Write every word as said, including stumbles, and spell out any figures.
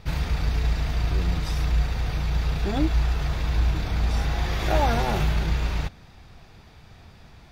응?